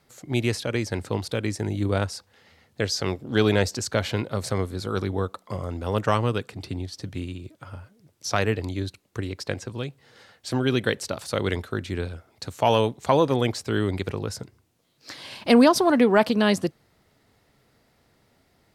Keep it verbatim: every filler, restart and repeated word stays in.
media studies and film studies in the U S. There's some really nice discussion of some of his early work on melodrama that continues to be uh, cited and used pretty extensively. Some really great stuff. So I would encourage you to to follow follow the links through and give it a listen. And we also wanted to recognize the